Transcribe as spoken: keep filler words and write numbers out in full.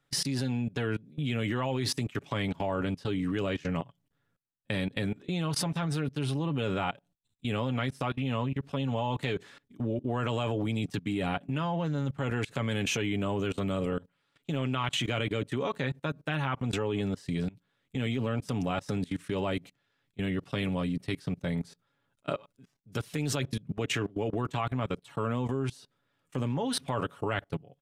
season, there, you know, you always think you're playing hard until you realize you're not. And, and you know, sometimes there, there's a little bit of that, you know, and Knights thought, you know, you're playing well. Okay, we're at a level we need to be at. No, and then the Predators come in and show you, no, there's another, you know, notch you got to go to. Okay, that, that happens early in the season. You know, you learn some lessons. You feel like, you know, you're playing well. You take some things. Uh, the things like the, what you're what we're talking about, the turnovers, for the most part, are correctable.